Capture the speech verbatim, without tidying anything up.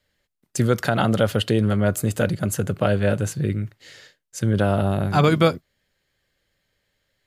die wird kein anderer verstehen, wenn man jetzt nicht da die ganze Zeit dabei wäre. Deswegen sind wir da... Aber über...